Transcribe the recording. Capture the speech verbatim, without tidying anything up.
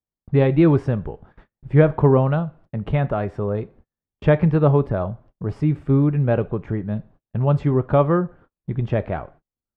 The idea was simple. If you have corona and can't isolate, check into the hotel, receive food and medical treatment, and once you recover, you can check out.